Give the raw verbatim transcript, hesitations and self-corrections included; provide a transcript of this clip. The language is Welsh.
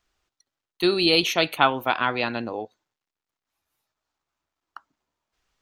Dw i eisiau cael fy arian yn ôl.